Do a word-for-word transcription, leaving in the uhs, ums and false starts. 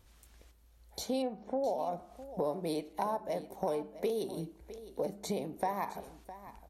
Team four will meet up at point B with Team five.